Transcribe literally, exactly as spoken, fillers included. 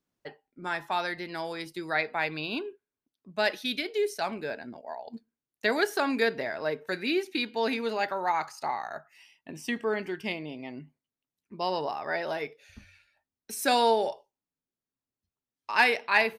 my father didn't always do right by me, but he did do some good in the world. There was some good there. Like, for these people, he was like a rock star and super entertaining and blah, blah, blah, right? Like, so I I